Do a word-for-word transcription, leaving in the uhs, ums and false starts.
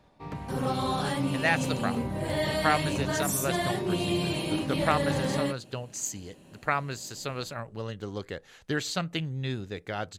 And that's the problem. The problem is that some of us don't perceive it. The, the problem is that some of us don't see it. The problem is that some of us aren't willing to look at it. There's something new that God's